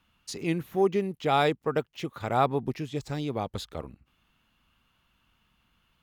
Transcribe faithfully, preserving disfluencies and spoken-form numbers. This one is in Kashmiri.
اِنفیوّجن چاے پروڈکٹ چھ خراب، بہٕ چھس یژھان یہِ واپس کرُن